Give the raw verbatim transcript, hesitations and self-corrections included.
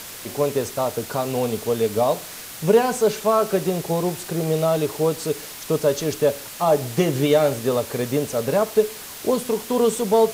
contestată canonico-legal, vrea să-și facă din corupți, criminali, hoți și toți aceștia devianți de la credința dreaptă o structură subalternă.